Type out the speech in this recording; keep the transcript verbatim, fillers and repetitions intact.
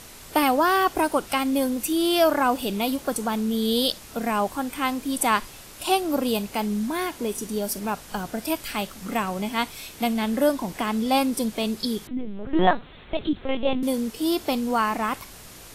แต่ว่าปรากฏการณ์หนึ่งที่เราเห็นในยุคปัจจุบันนี้เราค่อนข้างที่จะเข่งเรียนกันมากเลยทีเดียวสำหรับประเทศไทยของเรานะคะดังนั้นเรื่องของการเล่นจึงเป็นอีกหนึ่งเรื่องเป็นอีกประเด็นหนึ่งที่เป็นวาระ